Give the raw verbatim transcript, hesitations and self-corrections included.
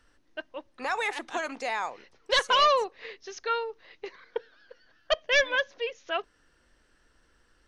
Oh, now we have to put him down. No! Sit. Just go. There must be some.